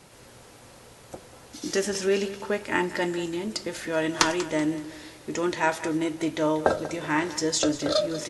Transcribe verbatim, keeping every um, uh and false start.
This is really quick and convenient. If you are in a hurry, then you don't have to knit the dough with your hand, just use